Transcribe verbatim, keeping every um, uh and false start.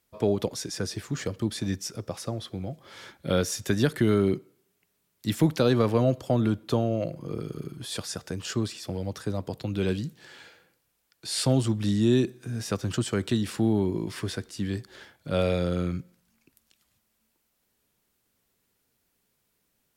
rapport au temps. C'est, c'est assez fou, je suis un peu obsédé de ça, par ça en ce moment. Euh, c'est-à-dire que il faut que tu arrives à vraiment prendre le temps euh, sur certaines choses qui sont vraiment très importantes de la vie, sans oublier certaines choses sur lesquelles il faut, faut s'activer. Euh,